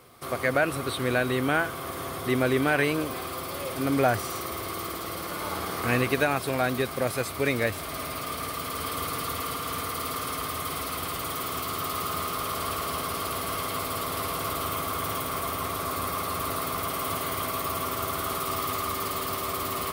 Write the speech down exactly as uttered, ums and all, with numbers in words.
Pakai ban seratus sembilan puluh lima lima puluh lima ring enam belas. Nah, ini kita langsung lanjut proses puring, guys.